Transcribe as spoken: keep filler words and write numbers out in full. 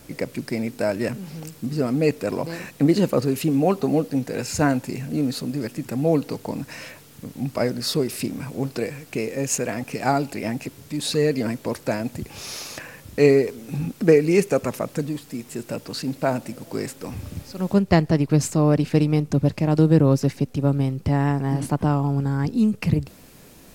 più che in Italia, mm-hmm. bisogna ammetterlo. Beh. Invece ha fatto dei film molto molto interessanti, io mi sono divertita molto con un paio dei suoi film, oltre che essere anche altri, anche più seri ma importanti. E, beh, lì è stata fatta giustizia, è stato simpatico questo. Sono contenta di questo riferimento perché era doveroso effettivamente, eh? È stata una incredibile